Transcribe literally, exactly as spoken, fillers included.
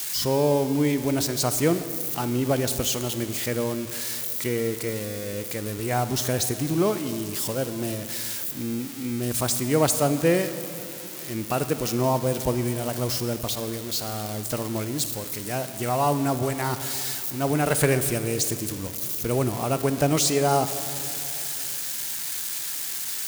Fue muy buena sensación. A mí varias personas me dijeron que, que, que debía buscar este título y, joder, me, me fastidió bastante, en parte, pues no haber podido ir a la clausura el pasado viernes al Torremolinos, porque ya llevaba una buena, una buena referencia de este título. Pero bueno, ahora cuéntanos si era...